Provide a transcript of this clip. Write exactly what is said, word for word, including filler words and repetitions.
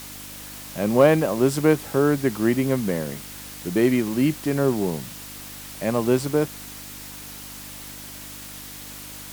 And when Elizabeth heard the greeting of Mary, the baby leaped in her womb. And Elizabeth